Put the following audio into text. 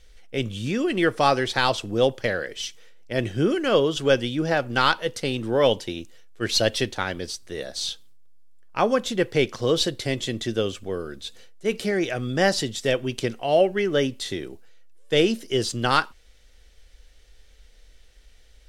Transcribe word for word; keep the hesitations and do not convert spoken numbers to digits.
and you and your father's house will perish. And who knows whether you have not attained royalty for such a time as this?" I want you to pay close attention to those words. They carry a message that we can all relate to. Faith is not